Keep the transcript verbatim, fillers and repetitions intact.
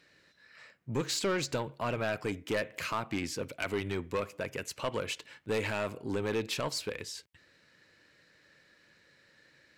Bookstores don't automatically get copies of every new book that gets published. They have limited shelf space.